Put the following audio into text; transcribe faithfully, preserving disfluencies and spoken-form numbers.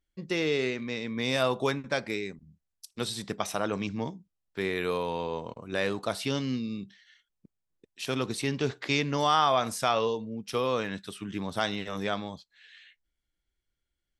Me, me he dado cuenta que, no sé si te pasará lo mismo, pero la educación, yo lo que siento es que no ha avanzado mucho en estos últimos años, digamos.